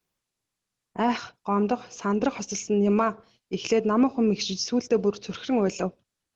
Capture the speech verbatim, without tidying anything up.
Айх, гомдох, сандрах хосолсон юм аа. Эхлээд намайг хүн мэгшиж сүүлдээ бүр цөрхрөн уйлав.